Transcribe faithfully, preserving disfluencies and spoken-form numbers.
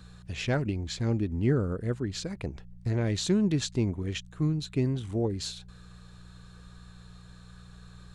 The shouting sounded nearer every second, and I soon distinguished Coonskin's voice.